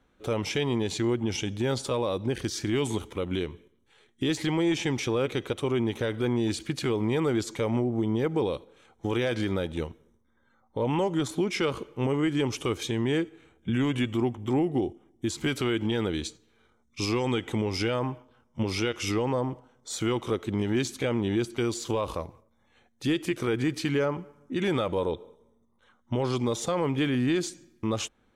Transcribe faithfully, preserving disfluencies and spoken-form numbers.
Отомщение на сегодняшний день стало одной из серьезных проблем. Если мы ищем человека, который никогда не испытывал ненависть кому бы ни было, вряд ли найдем. Во многих случаях мы видим, что в семье люди друг к другу испытывают ненависть. Жены к мужьям, мужья к женам, свекра к невесткам, невестка к свахам, дети к родителям или наоборот. Может, на самом деле есть на что